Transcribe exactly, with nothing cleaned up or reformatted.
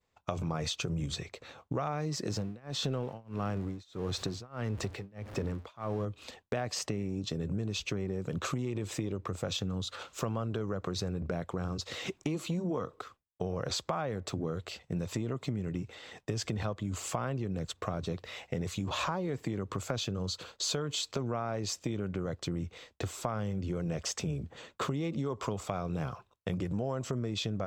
of Maestro Music. Rise is a national online resource designed to connect and empower backstage and administrative and creative theater professionals from underrepresented backgrounds. If you work or aspire to work in the theater community, this can help you find your next project. And if you hire theater professionals, search the Rise Theater Directory to find your next team. Create your profile now and get more information by